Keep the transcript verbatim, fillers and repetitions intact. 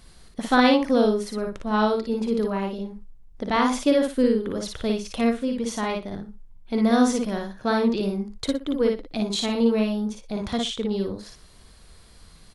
The fine clothes were plowed into the wagon. The basket of food was placed carefully beside them, and Nausicaa climbed in, took the whip and shiny reins, and touched the mules.